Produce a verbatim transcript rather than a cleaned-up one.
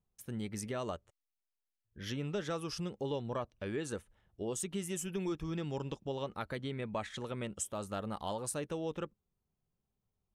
негізге алады. Жиында жазушының ұлы Мұрат Әуезов осы кездесудің өтуіне мұрындық болған академия басшылығы мен ұстаздарына алғыс айта отырып,